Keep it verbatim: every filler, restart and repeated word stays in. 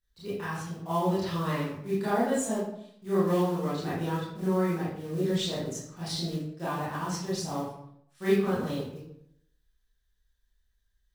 to be asking all the time, regardless of your role in the world. You might be an entrepreneur, you might be in leadership. It's a question you've got to ask yourself frequently.